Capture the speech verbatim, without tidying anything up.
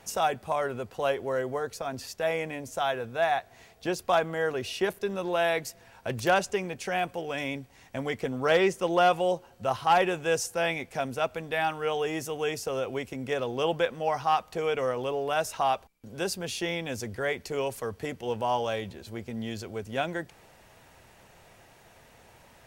inside part of the plate where he works on staying inside of that just by merely shifting the legs, adjusting the trampoline, and we can raise the level, the height of this thing. It comes up and down real easily so that we can get a little bit more hop to it or a little less hop. This machine is a great tool for people of all ages. We can use it with younger